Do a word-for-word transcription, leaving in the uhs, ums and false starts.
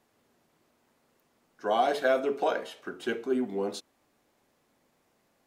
Dries have their place, particularly once